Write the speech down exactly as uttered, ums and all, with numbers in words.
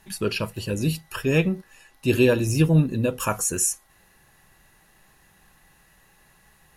betriebswirtschaftlicher Sicht prägen die Realisierungen in der Praxis.